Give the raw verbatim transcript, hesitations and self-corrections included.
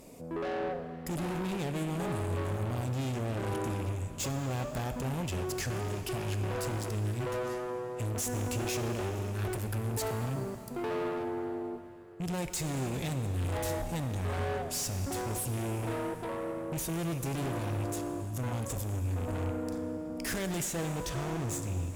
Good evening everyone, I'm Maggie at the Gym Rat Bat Lounge. It's currently casual Tuesday night, hence the t-shirt and the lack of a green screen. We'd like to end the night, end our set with you, with a little ditty about the month of November. Currently setting the tone is the